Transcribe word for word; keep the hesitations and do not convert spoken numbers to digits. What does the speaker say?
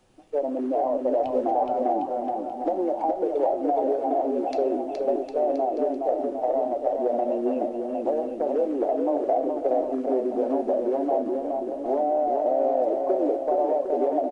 أكثر من مئة وثلاثين عاما لم يحققوا أبناء أي شيء بل كان ينتهي كرامة اليمنيين ويستغل الموقع الاستراتيجي بجنوب اليمن وكل ثروات اليمن